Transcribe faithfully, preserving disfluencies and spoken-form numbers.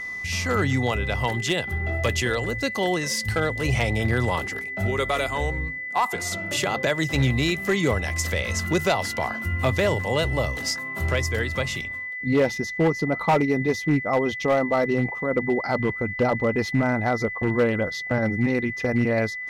Sure, you wanted a home gym, but your elliptical is currently hanging your laundry. What about a home office? Shop everything you need for your next phase with Valspar. Available at Lowe's. Price varies by Shein. Yes, it's Sports and Macaulay, and this week I was joined by the incredible Abracadabra. This man has a career that spans nearly ten years